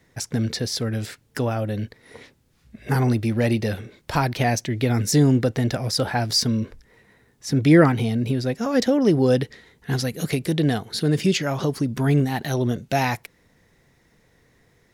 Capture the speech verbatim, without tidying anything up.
ask them to sort of go out and not only be ready to podcast or get on Zoom, but then to also have some some beer on hand. And he was like, oh, I totally would. And I was like, okay, good to know. So in the future, I'll hopefully bring that element back.